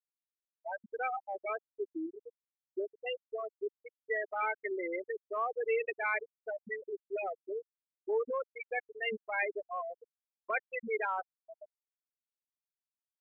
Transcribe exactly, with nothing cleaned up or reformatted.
पंद्रह अगस्त दिन उन्नैस सौ दिल्ली जयबाक लेल सब रेलगाड़ी सबमे उपलब्ध कोनो टिकट नहि पाबि हम बड्ड निराश छलहुँ।